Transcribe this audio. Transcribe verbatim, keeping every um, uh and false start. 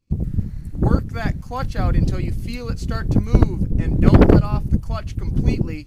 Work that clutch out until you feel it start to move, and don't let off the clutch completely